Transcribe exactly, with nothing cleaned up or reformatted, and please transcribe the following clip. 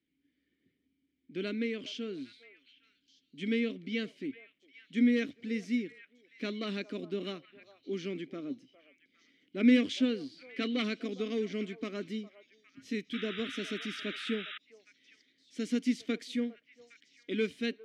de la meilleure chose, du meilleur bienfait, du meilleur plaisir qu'Allah accordera aux gens du paradis. La meilleure chose qu'Allah accordera aux gens du paradis, c'est tout d'abord sa satisfaction. Sa satisfaction et le fait